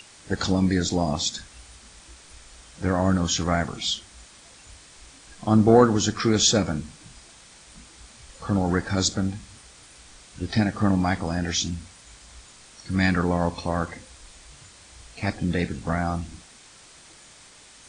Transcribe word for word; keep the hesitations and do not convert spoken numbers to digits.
that Columbia is lost. There are no survivors. On board was a crew of seven: Colonel Rick Husband, Lieutenant Colonel Michael Anderson, Commander Laurel Clark, Captain David Brown,